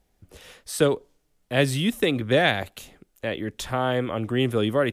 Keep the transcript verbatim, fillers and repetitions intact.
So as you think back at your time on Greenville, you've already